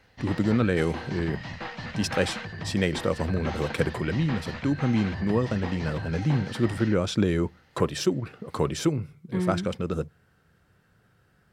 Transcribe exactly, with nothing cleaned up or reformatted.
Du kan begynde at lave øh, de stress-signalstofferhormoner, der hedder katecholamin, altså dopamin, noradrenalin og adrenalin, og så kan du selvfølgelig også lave kortisol og kortison. Det er mm. faktisk også noget, der hedder